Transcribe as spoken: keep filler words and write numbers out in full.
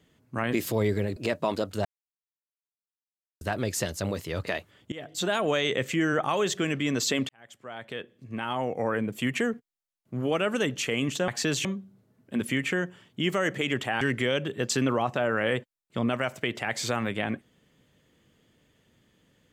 right? Before you're going to get bumped up to that. That makes sense. I'm with you. Okay. Yeah. So that way, if you're always going to be in the same tax bracket now or in the future, whatever they change the taxes in the future, you've already paid your tax. You're good. It's in the Roth I R A. You'll never have to pay taxes on it again.